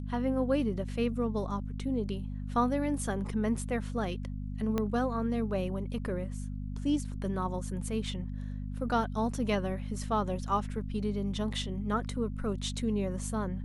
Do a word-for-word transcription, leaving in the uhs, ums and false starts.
Having awaited a favorable opportunity, father and son commenced their flight and were well on their way when Icarus, pleased with the novel sensation, forgot altogether his father's oft-repeated injunction not to approach too near the sun.